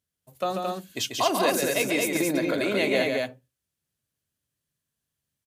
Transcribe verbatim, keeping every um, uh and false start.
és, és az lesz az egész streamnek a lényege,